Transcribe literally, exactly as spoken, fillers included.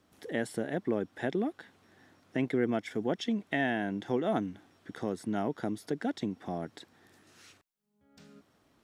as the Abloy padlock. Thank you very much for watching, and hold on, because now comes the gutting part.